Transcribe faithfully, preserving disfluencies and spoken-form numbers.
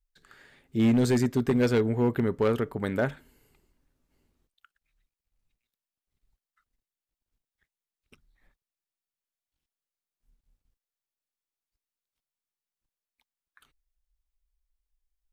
Y no sé si tú tengas algún juego que me puedas recomendar.